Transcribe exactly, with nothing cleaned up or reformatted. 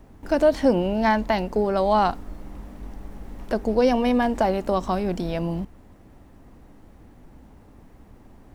ก็จะถึงงานแต่งกูแล้วอะแต่กูก็ยังไม่มั่นใจในตัวเขาอยู่ดีอะมึง